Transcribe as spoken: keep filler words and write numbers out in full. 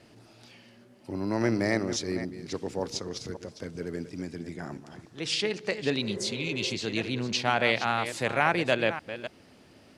Con un uomo in meno e sei in gioco forza costretto a perdere venti metri di campo. Le scelte dall'inizio, lui ha deciso di rinunciare a Ferrari dal